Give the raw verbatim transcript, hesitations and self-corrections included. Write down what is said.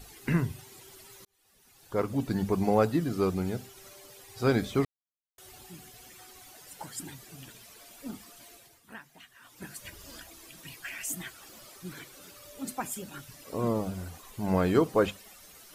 Каргу-то не подмолодили заодно, нет? Смотри, все вкусно. Правда, просто прекрасно. Спасибо. А, мое почти.